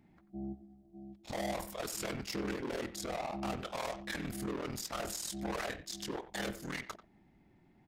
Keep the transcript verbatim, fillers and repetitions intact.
Half a century later, and our influence has spread to every